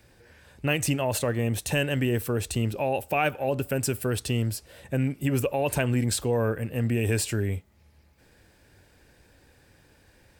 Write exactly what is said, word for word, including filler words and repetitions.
nineteen All-Star games, ten N B A first teams, all five all-defensive first teams, and he was the all-time leading scorer in N B A history.